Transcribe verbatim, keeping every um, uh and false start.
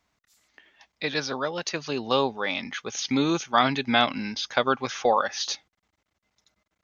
It is a relatively low range with smooth, rounded mountains covered with forest.